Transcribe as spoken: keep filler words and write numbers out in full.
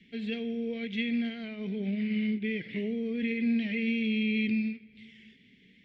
وزوجناهم بحور عين